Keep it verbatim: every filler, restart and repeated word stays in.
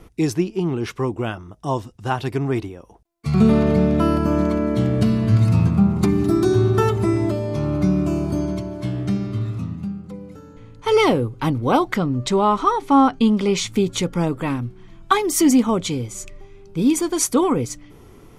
is the English program of Vatican Radio. Hello and welcome to our half-hour English feature programme. I'm Susie Hodges. These are the stories